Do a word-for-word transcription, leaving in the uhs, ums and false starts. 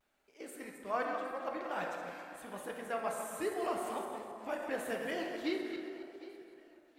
Escritório de contabilidade. Se você fizer uma simulação, vai perceber que